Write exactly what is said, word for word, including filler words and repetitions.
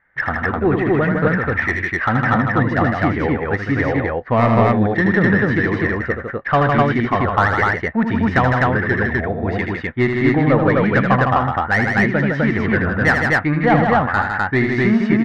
厂的过去观测是常常混淆气流和溪流，从而模糊真正的气流检测。超级气泡的发现不仅消除了这种模糊性，也提供了唯一的方法来计算气流的能量，并量化它对新气